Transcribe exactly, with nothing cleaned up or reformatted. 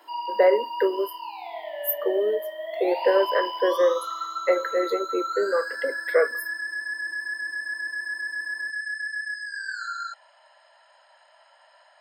Bell tours schools, theaters, and prisons, encouraging people not to take drugs.